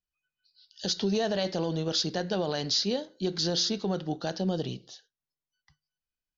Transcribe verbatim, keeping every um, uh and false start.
Estudià dret a la Universitat de València i exercí com a advocat a Madrid.